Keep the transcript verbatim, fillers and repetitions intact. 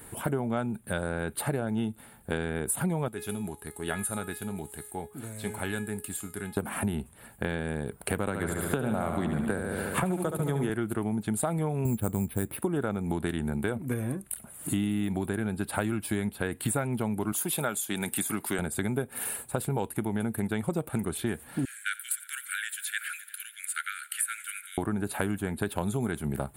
활용한 에, 차량이 에, 상용화되지는 못했고 양산화되지는 못했고 네. 지금 관련된 기술들은 이제 많이 에, 개발하기 위해서 투자를 나가고 있는데 한국 같은 경우 예를 들어보면 지금 쌍용 자동차의 티볼리라는 모델이 있는데요. 네. 이 모델은 이제 자율주행차의 기상 정보를 수신할 수 있는 기술을 구현했어요. 근데 사실 뭐 어떻게 보면은 굉장히 허접한 것이 음. 고속도로 관리 주체인 한국도로공사가 기상 정보를 이제 자율주행차에 전송을 해줍니다.